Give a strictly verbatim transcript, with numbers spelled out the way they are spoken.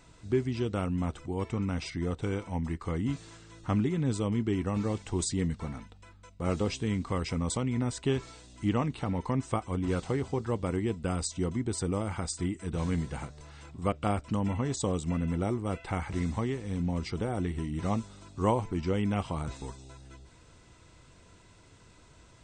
به ویژه در مطبوعات و نشریات آمریکایی حمله نظامی به ایران را توصیه می‌کنند. برداشت این کارشناسان این است که ایران کماکان فعالیت‌های خود را برای دستیابی به سلاح هسته‌ای ادامه می‌دهد و قطعنامه‌های سازمان ملل و تحریم‌های اعمال شده علیه ایران راه به جایی نخواهد برد.